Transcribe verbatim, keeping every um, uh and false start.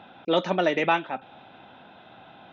แล้วทำอะไรได้บ้างครับ